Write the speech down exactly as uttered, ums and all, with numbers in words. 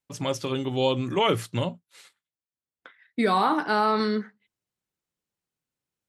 Meisterin geworden, läuft, ne? Ja, ähm